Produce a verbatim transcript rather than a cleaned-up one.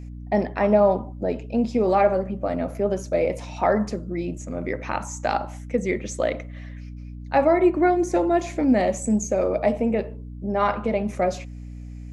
and I know like in Q, a lot of other people I know feel this way. It's hard to read some of your past stuff because you're just like, I've already grown so much from this. And so I think it not getting frustrated